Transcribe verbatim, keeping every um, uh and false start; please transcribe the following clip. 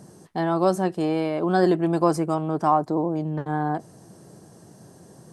È una cosa che, una delle prime cose che ho notato in,